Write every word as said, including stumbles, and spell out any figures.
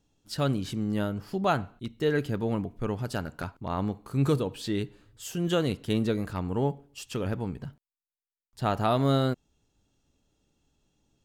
이천이십 년 후반 이때를 개봉을 목표로 하지 않을까, 뭐 아무 근거도 없이 순전히 개인적인 감으로 추측을 해봅니다. 자, 다음은